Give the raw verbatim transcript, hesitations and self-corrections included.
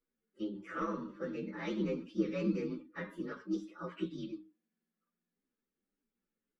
Den Traum von den eigenen vier Wänden hat sie noch nicht aufgegeben.